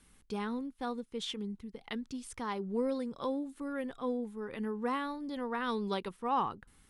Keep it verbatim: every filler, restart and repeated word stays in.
Down fell the fisherman through the empty sky, whirling over and over and around and around like a frog.